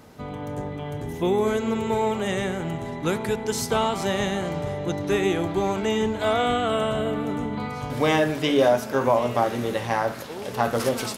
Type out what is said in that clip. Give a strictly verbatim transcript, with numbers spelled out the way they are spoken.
Four in the morning, look at the stars and what they are warning us. When the uh, Skirball invited me to have a type of interest